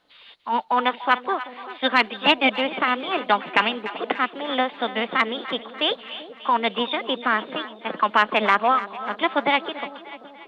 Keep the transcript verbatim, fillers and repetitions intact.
On on ne reçoit pas sur un budget de deux cent mille, donc c'est quand même beaucoup, trente mille là, sur deux cent mille qui est coupé, qu'on a déjà dépensé, parce qu'on pensait l'avoir. Donc là, il faut dire, OK, faut